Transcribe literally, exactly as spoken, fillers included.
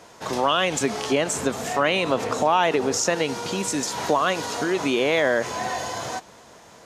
grinds against the frame of Clyde. It was sending pieces flying through the air.